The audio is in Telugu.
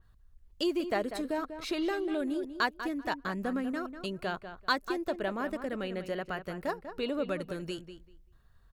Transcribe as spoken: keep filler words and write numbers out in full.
ఇది తరచుగా షిల్లాంగ్లోని అత్యంత అందమైన ఇంకా అత్యంత ప్రమాదకరమైన జలపాతంగా పిలువబడుతుంది.